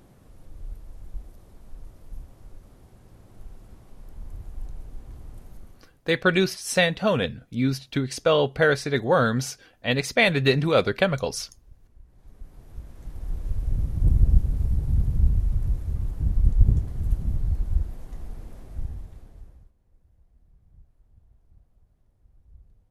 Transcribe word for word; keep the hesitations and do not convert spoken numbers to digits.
They produced santonin, used to expel parasitic worms, and expanded it into other chemicals.